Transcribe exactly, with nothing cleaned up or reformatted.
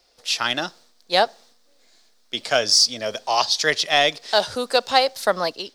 China. Yep. Because, you know, the ostrich egg. A hookah pipe from like eighteen